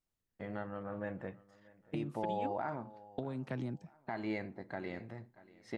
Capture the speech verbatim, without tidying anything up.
Sí, no, normalmente. ¿En Tipo, frío ah, o en caliente? caliente, caliente.